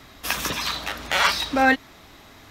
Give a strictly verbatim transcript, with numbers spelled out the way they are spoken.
Bawal